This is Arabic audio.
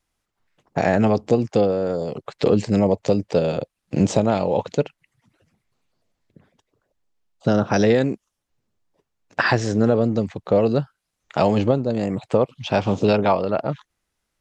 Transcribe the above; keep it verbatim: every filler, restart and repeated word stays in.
انا بطلت، آه، كنت قلت ان انا بطلت آه، من سنة او اكتر. انا حاليا حاسس ان انا بندم في القرار ده، او مش بندم يعني محتار، مش عارف المفروض ارجع ولا لا.